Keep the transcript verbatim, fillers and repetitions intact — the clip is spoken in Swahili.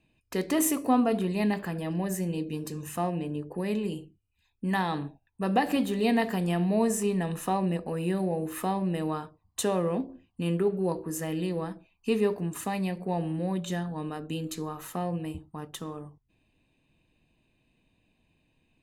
Tetesi kwamba Juliana Kanyamozi ni binti mfalme ni kweli? Naam, babake Juliana Kanyamozi na Mfalme Oyo wa ufalme wa Toro ni ndugu wa kuzaliwa, hivyo kumfanya kuwa mmoja wa mabinti wa wafalme wa Toro.